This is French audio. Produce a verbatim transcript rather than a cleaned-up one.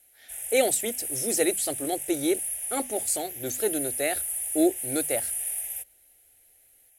Et ensuite, vous allez tout simplement payer un pour cent de frais de notaire au notaire.